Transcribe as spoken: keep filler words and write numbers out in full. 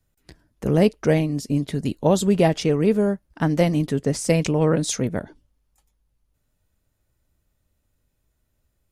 The lake drains into the Oswegatchie River and then into the Saint Lawrence River.